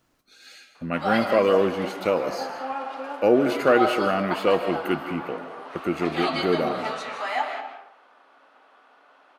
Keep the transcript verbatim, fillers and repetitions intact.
And my grandfather always used to tell us, always try to surround yourself with good people, because you'll get good on it.